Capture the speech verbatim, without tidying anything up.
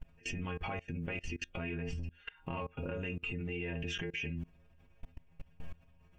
It's in my Python Basics playlist. I'll put a link in the uh, description.